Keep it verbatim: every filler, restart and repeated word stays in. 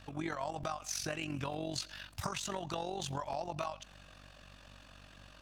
We are all about setting goals, personal goals. We're all about